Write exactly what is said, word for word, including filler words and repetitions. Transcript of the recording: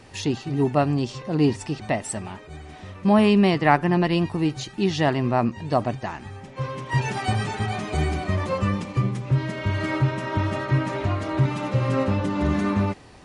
ljubavnih lirskih pesama. Moje ime je Dragana Marinković i želim vam dobar dan.